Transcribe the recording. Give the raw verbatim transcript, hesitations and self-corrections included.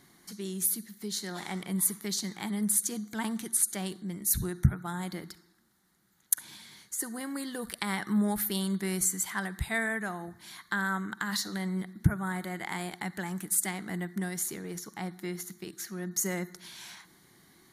to be superficial and insufficient, and instead blanket statements were provided. So when we look at morphine versus haloperidol, um, Artelin provided a, a blanket statement of no serious or adverse effects were observed.